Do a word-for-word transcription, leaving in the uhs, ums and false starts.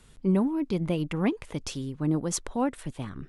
nor did they drink the tea when it was poured for them.